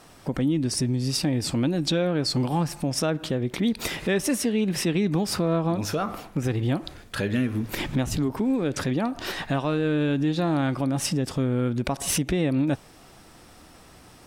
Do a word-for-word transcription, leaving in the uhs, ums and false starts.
accompagné de ses musiciens et son manager et son grand responsable qui est avec lui. Euh, c'est Cyril. Cyril, bonsoir. Bonsoir. Vous allez bien ? Très bien, et vous ? Merci beaucoup, euh, très bien. Alors euh, déjà, un grand merci d'être, de participer à